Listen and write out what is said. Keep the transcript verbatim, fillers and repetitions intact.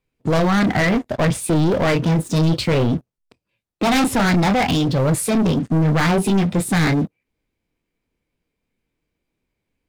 blow on earth or sea or against any tree. Then I saw another angel ascending from the rising of the sun